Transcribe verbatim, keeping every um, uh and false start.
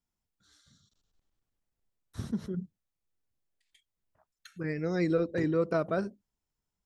Bueno, ahí lo, ahí lo tapas.